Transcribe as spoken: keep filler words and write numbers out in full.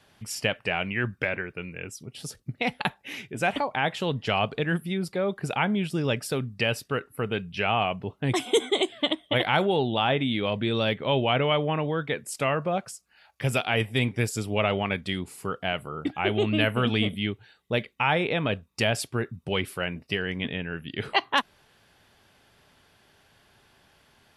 step down, you're better than this, which is like, man, is that how actual job interviews go? Because I'm usually like so desperate for the job, like like I will lie to you. I'll be like, oh, why do I want to work at Starbucks? Because I think this is what I want to do forever. I will never leave you. Like, I am a desperate boyfriend during an interview.